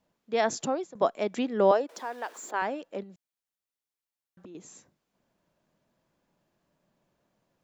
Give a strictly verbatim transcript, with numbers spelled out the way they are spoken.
There are stories about Adrin Loi, Tan Lark Sye, and Bees.